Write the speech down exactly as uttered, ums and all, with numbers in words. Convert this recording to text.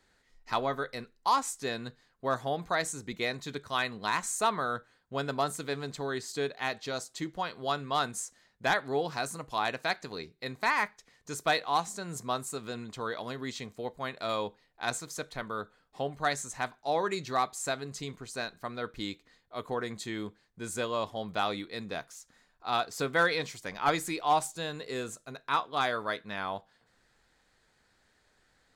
However, in Austin, where home prices began to decline last summer when the months of inventory stood at just two point one months, that rule hasn't applied effectively. In fact, despite Austin's months of inventory only reaching four point oh as of September, home prices have already dropped seventeen percent from their peak, according to the Zillow Home Value Index. Uh, so very interesting. Obviously, Austin is an outlier right now.